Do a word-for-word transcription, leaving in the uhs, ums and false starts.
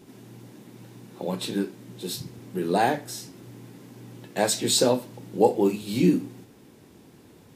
I want you to just relax. Ask yourself, what will you